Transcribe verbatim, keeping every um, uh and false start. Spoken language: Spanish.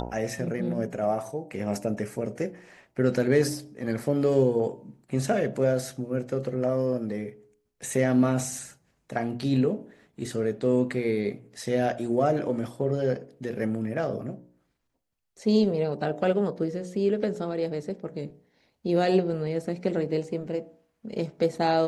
a ese ritmo Ujú. de trabajo que es bastante fuerte, pero tal vez en el fondo, quién sabe, puedas moverte a otro lado donde sea más tranquilo y sobre todo que sea igual o mejor de, de remunerado, ¿no? Sí, mira, tal cual como tú dices, sí lo he pensado varias veces porque igual, bueno, ya sabes que el retail siempre es pesado.